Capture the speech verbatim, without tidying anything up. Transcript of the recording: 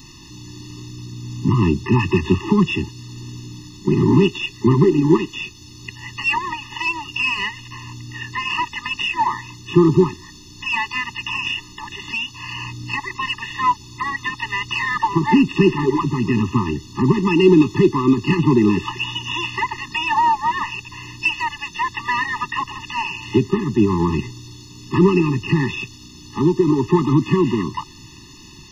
My God, that's a fortune. We're rich. We're really rich. The only thing is, they have to make sure. Sure of what? The identification, don't you see? Everybody was so burned up in that terrible... For Pete's sake, I was identified. I read my name in the paper on the casualty list. He, he said it would be all right. He said it was just a matter of a couple of days. It better be all right. I'm running out of cash. I won't be able to afford the hotel bill.